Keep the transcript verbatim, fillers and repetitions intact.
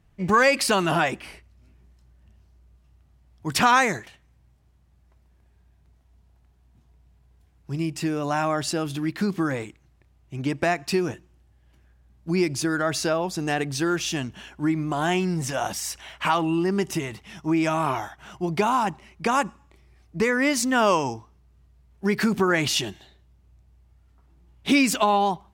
brakes on the hike. We're tired. We need to allow ourselves to recuperate and get back to it. We exert ourselves, and that exertion reminds us how limited we are. Well, God, God, there is no recuperation. He's all